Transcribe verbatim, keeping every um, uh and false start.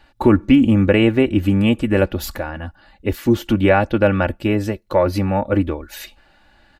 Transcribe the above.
Colpì in breve i vigneti della Toscana e fu studiato dal marchese Cosimo Ridolfi.